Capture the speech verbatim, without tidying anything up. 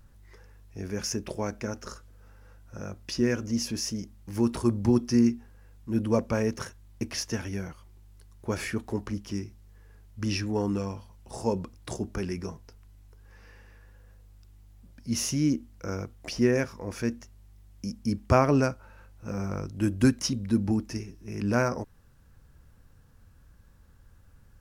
Et versets trois à quatre, euh, Pierre dit ceci, « Votre beauté ne doit pas être extérieure, coiffure compliquée, bijoux en or, robe trop élégante. » Ici, euh, Pierre, en fait, il, il parle euh, de deux types de beauté. Et là,